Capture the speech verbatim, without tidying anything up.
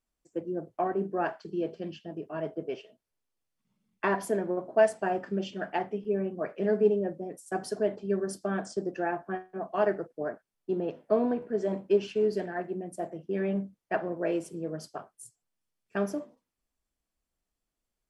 that you have already brought to the attention of the Audit Division. Absent a request by a commissioner at the hearing or intervening events subsequent to your response to the draft final audit report, you may only present issues and arguments at the hearing that were raised in your response. Council?